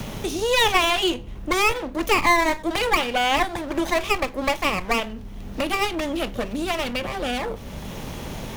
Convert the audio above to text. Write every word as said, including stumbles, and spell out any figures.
เฮียอะไรมึงกูจะออกกูไม่ไหวแล้วมึงดูเขาทำแบบกูมาสามวันไม่ได้มึงเหตุผลเฮียอะไรไม่ได้แล้ว